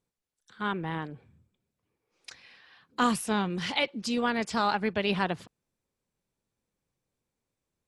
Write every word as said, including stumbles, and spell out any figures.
Amen. Awesome. Do you want to tell everybody how to